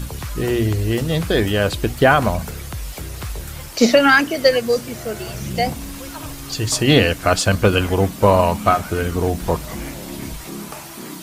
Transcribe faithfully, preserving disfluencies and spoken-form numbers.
E niente, vi aspettiamo. Ci sono anche delle voci soliste. Sì, sì, e fa sempre del gruppo, parte del gruppo.